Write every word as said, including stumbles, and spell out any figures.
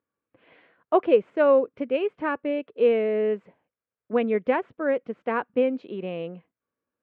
Okay, so today's topic is when you're desperate to stop binge eating,